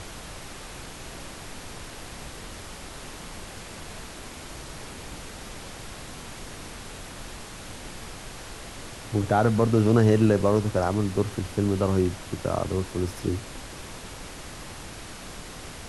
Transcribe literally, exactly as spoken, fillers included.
وانت عارف برضه جونا هيل برضه كان عامل دور في الفيلم ده رهيب بتاع دور فلسطين.